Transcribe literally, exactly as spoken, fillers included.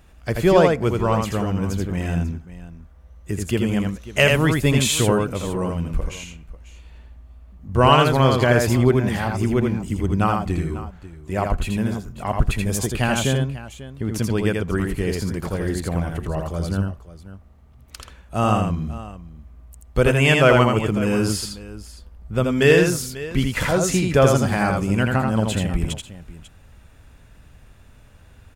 I feel, I feel like, like with Braun Strowman and Vince McMahon, McMahon it's giving him everything short of a Roman push. Braun is one of those guys he wouldn't have, he wouldn't, he would not do the opportunistic, opportunistic cash in. He would simply get the briefcase and declare he's going after Brock Lesnar. Um, but in the end, I went with the Miz. The Miz, because he doesn't have the Intercontinental Championship,